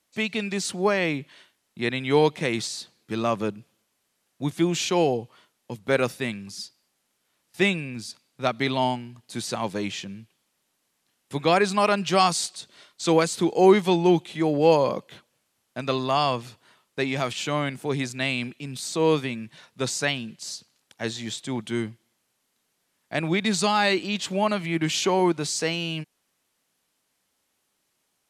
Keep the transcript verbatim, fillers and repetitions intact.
speak in this way. Yet in your case, beloved, we feel sure of better things, things that belong to salvation. For God is not unjust so as to overlook your work and the love that you have shown for his name in serving the saints as you still do. And we desire each one of you to show the same